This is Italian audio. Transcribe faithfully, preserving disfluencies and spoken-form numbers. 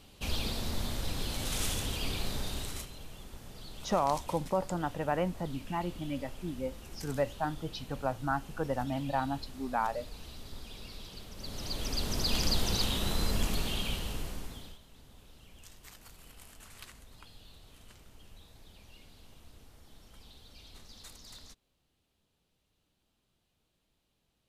Ciò comporta una prevalenza di cariche negative sul versante citoplasmatico della membrana cellulare.